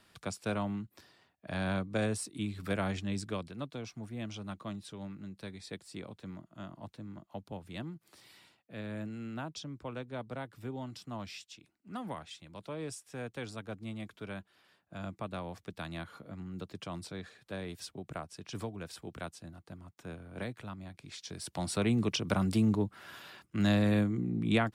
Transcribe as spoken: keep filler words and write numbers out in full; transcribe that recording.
podcasterom bez ich wyraźnej zgody. No to już mówiłem, że na końcu tej sekcji o tym, o tym opowiem. Na czym polega brak wyłączności? No właśnie, bo to jest też zagadnienie, które padało w pytaniach dotyczących tej współpracy, czy w ogóle współpracy na temat reklam jakichś, czy sponsoringu, czy brandingu. Jak